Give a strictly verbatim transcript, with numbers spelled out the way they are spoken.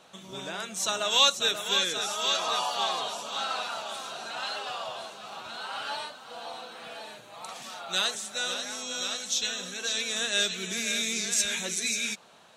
بلند صلوات بفرست. نزد او چهره ابلیس حزین